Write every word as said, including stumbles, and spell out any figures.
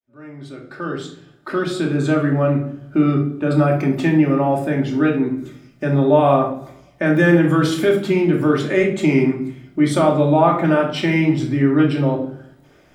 brings a curse. Cursed is everyone who does not continue in all things written in the law. And then in verse fifteen to verse eighteen, we saw the law cannot change the original